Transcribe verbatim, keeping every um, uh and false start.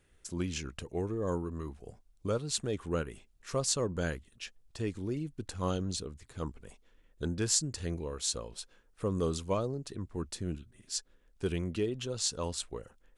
leisure to order our removal. Let us make ready, truss our baggage, take leave betimes of the company, and disentangle ourselves from those violent importunities that engage us elsewhere,